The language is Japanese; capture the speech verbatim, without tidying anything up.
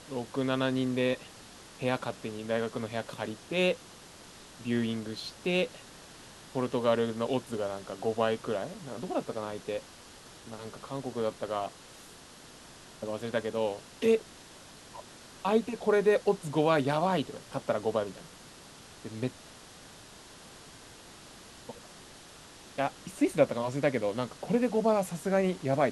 ろく、しちにんで部屋勝手に大学の部屋借りてビューイングして、ポルトガルのオッズがなんかごばいくらい、なんかどこだったかな、相手なんか韓国だったかなんか忘れたけど、え相手これでオッズごばいやばいとか、勝ったらごばいみたいな。でめっいやスイスだったか忘れたけど、なんかこれでごばいはさすがにやばい。